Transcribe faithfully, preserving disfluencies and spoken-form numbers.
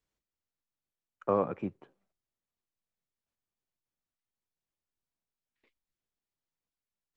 اه اكيد.